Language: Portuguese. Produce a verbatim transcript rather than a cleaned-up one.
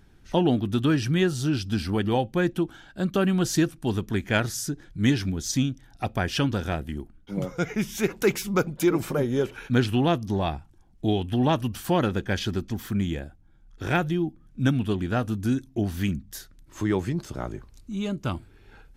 Ao longo de dois meses, de joelho ao peito, António Macedo pôde aplicar-se, mesmo assim, à paixão da rádio. Tem que se manter o freguês. Mas do lado de lá, ou do lado de fora da caixa da telefonia, rádio na modalidade de ouvinte. Fui ouvinte de rádio. E então?